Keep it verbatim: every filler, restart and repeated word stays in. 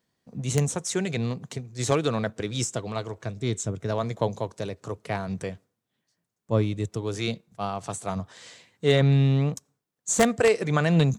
di sensazione che, non- che di solito non è prevista, come la croccantezza, perché da quando in qua un cocktail è croccante, poi detto così fa, fa strano. Ehm, sempre rimanendo in